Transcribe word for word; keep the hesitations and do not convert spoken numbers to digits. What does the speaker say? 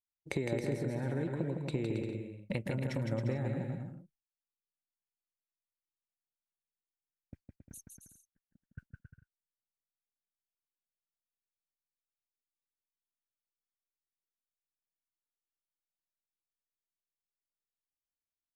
que a veces se deja rey como que entra mucho menor de edad, ¿no?